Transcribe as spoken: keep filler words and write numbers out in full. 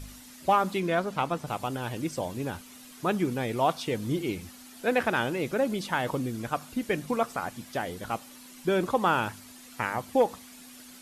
ความจริงแล้วสถาบันสถาปนาแห่งที่สองนี่นะมันอยู่ในลอสเชมนี้เองและในขณะนั้นเองก็ได้มีชายคนหนึ่งนะครับที่เป็นผู้รักษาจิตใจนะครับเดินเข้ามาหาพวก